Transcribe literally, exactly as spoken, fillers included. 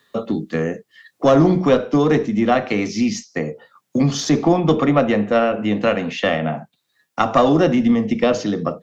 battute, qualunque attore ti dirà che esiste un secondo prima di, entra- di entrare in scena. Ha paura di dimenticarsi le battute.